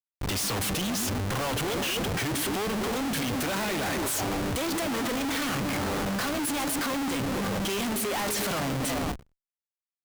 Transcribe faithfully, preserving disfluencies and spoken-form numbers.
Die Softies, Bratwurst, Hüpfburg und weitere Highlights. Delta Möbel in Haag. Kommen Sie als Kunde, gehen Sie als Freund.